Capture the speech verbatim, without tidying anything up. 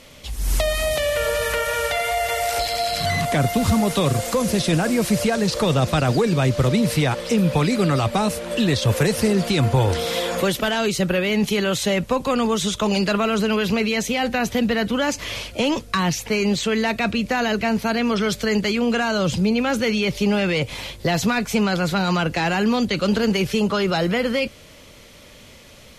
Cartuja Motor, concesionario oficial Skoda para Huelva y provincia en Polígono La Paz, les ofrece el tiempo. Pues para hoy se prevén cielos eh, poco nubosos con intervalos de nubes medias y altas, temperaturas en ascenso. En la capital alcanzaremos los treinta y un grados, mínimas de diecinueve. Las máximas las van a marcar Almonte con treinta y cinco y Valverde